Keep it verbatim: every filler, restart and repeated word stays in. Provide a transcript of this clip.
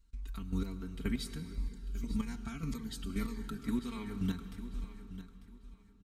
El model d'entrevista formarà part de l'historial educatiu de l'alumnat.